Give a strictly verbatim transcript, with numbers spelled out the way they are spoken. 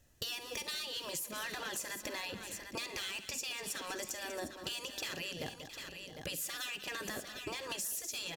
എന്തിനാ ഈ miss world മത്സരത്തിനായി ഞാൻ ഡയറ്റ് ചെയ്യാൻ സമ്മതിച്ചതെന്ന് എനിക്കറിയില്ല. പിസ്സ കഴിക്കണത് ഞാൻ മിസ് ചെയ്യാ.